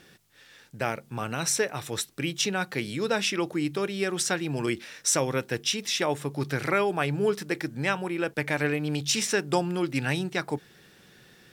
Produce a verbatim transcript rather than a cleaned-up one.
Dar Manase a fost pricina că Iuda și locuitorii Ierusalimului s-au rătăcit și au făcut rău mai mult decât neamurile pe care le nimicise Domnul dinaintea copiilor.